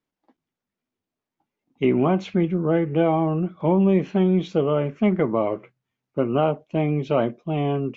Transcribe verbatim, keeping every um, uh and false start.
He wants me to write down only things that I think about, but not things I plan